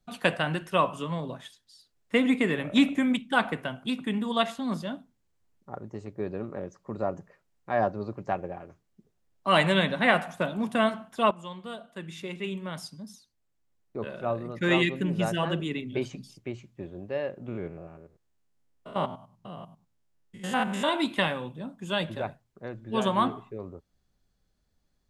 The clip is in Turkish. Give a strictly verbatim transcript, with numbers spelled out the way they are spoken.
Hakikaten de Trabzon'a ulaştınız. Tebrik ederim. İlk gün bitti hakikaten. İlk günde ulaştınız ya. Abi teşekkür ederim. Evet, kurtardık. Hayatımızı kurtardık abi. Aynen öyle. Hayat kurtardık. Muhtemelen Trabzon'da tabii şehre inmezsiniz. Yok, Ee, Trabzon'da köye Trabzon yakın değil hizada zaten bir yere Beşik inersiniz. Beşikdüzü'nde duruyorlar abi. Aa, aa. Güzel, güzel bir hikaye oldu ya. Güzel hikaye. Güzel. Evet, O güzel bir zaman şey oldu.